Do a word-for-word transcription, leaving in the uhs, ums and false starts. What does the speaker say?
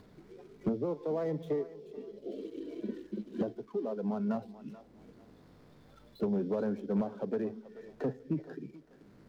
زه ورته وایم چې دلته ټول عالمان ناست دي، زه امیدواره یم چې د ما خبرې تصدیق کړي